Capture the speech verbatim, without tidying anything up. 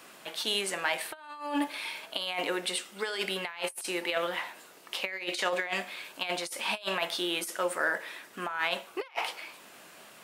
my keys and my phone, and it would just really be nice to be able to carry children and just hang my keys over my neck.